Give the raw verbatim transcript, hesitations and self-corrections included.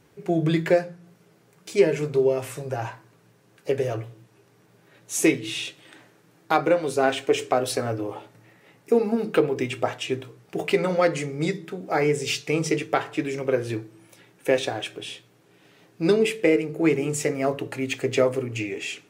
República que ajudou a afundar. É belo. seis. Abramos aspas para o senador. Eu nunca mudei de partido, porque não admito a existência de partidos no Brasil. Fecha aspas. Não esperem coerência nem autocrítica de Álvaro Dias.